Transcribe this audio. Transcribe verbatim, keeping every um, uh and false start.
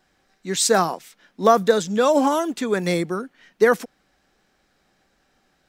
yourself. Love does no harm to a neighbor. Therefore,